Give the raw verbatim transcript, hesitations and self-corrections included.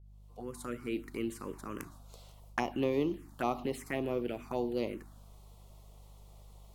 also heaped insults on him. At noon, darkness came over the whole land.